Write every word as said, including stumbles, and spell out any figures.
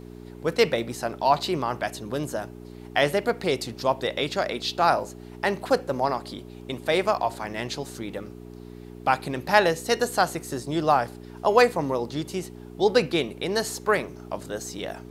with their baby son Archie Mountbatten Windsor, as they prepared to drop their H R H styles and quit the monarchy in favour of financial freedom. Buckingham Palace said the Sussexes' new life away from royal duties will begin in the spring of this year.